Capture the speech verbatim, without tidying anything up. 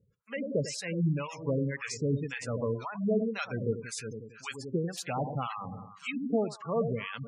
Make the same no-brainer decision as over one million other businesses with Stamps dot com. Use code PROGRAM